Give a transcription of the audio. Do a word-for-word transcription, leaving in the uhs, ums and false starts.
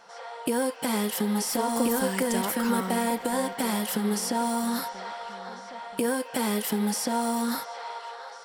You're bad for my soul. You're good for my bad, but bad for my soul. You're bad for my soul.